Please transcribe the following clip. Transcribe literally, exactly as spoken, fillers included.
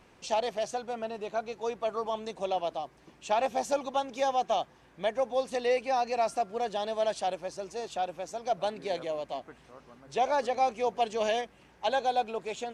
शारे फैसल पे मैंने देखा कि कोई पेट्रोल पंप नहीं खोला हुआ था, शारे फैसल को बंद किया हुआ था। मेट्रोपोल से लेके आगे रास्ता पूरा जाने वाला शारे फैसल से शारे फैसल का बंद किया गया हुआ था। जगह जगह के ऊपर जो है अलग अलग लोकेशन